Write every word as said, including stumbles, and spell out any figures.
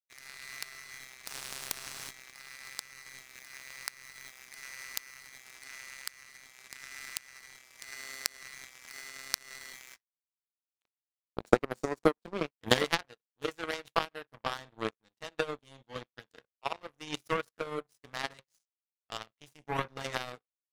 Looks like a oscilloscope to me. And there you have it. Laser rangefinder combined with Nintendo Game Boy printer. All of the source code, schematics, uh, P C board layout,